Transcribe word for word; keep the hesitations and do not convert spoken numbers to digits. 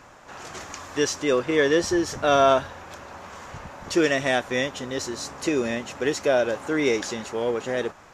this steel here. This is uh, two and a half inch, and this is two inch, but it's got a three eighths inch wall, which I had to